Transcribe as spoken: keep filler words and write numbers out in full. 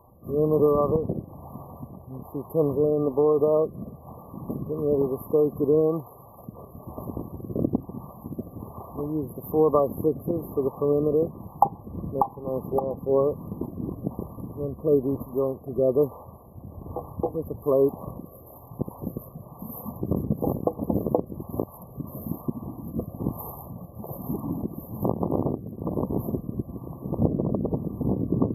perimeter of it. Once he comes in, the board out, getting ready to stake it in. We use the four by sixes for the perimeter. Makes a nice wall for it. Then plate each joint together with a plate.